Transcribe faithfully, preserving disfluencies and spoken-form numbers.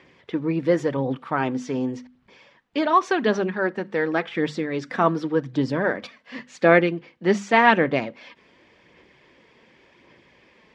to revisit old crime scenes. It also doesn't hurt that their lecture series comes with dessert, starting this Saturday.